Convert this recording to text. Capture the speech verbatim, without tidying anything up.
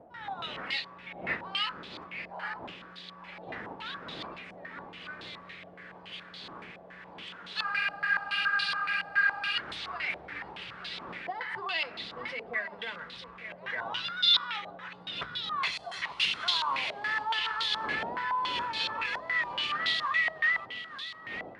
That's the way to take care of the drummer.